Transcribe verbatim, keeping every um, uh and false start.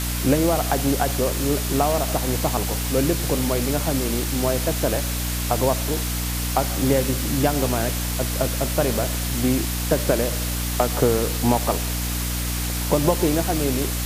lañ war a aj ñu aj ko la war a sax ñu saxal ko loolu lépp kon mooy li nga xam ne ni mooy tegtale ak waxtu ak léegi njàng ma rek ak ak ak tariba di tegtale ak mokkal kon bokk yi nga xam ne ni